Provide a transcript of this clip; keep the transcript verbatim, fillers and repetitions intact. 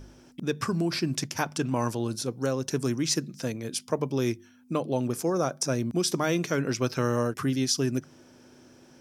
The promotion to Captain Marvel is a relatively recent thing. It's probably not long before that time. Most of my encounters with her are previously in the